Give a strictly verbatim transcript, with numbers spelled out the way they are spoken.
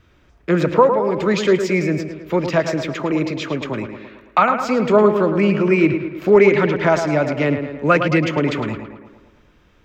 It was a Pro Bowl in three straight seasons for the Texans from twenty eighteen to twenty twenty. I don't see him throwing for a league lead forty-eight hundred passing yards again like he did in twenty twenty.